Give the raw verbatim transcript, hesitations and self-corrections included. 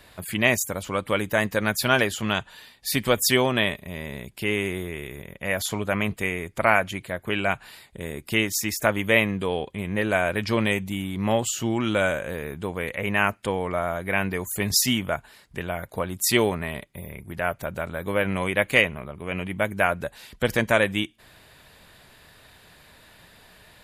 finestra sull'attualità internazionale su una situazione eh, che è assolutamente tragica, quella eh, che si sta vivendo nella regione di Mosul, eh, dove è in atto la grande offensiva della coalizione eh, guidata dal governo iracheno, dal governo di Baghdad, per tentare di